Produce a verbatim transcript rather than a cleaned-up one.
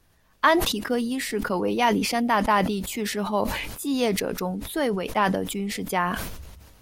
安提柯一世可为亚历山大大帝去世后继业者中最伟大的军事家。